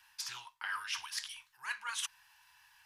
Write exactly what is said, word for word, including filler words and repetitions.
Still Irish whiskey. Redbreast